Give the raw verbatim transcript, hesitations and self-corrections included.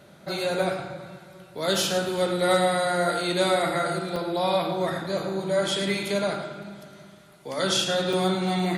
هادي له وأشهد أن لا إله إلا الله وحده لا شريك له وأشهد أن